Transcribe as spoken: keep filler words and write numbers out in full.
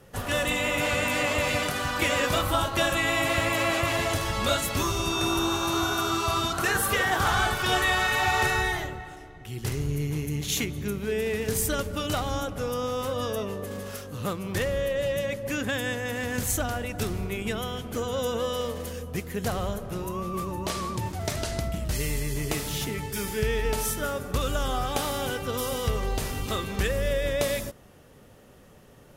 शिकवे सब ला दो, हम एक हैं सारी दुनिया को दिखला दो। गिले शिकवे सब ला दो, हम एक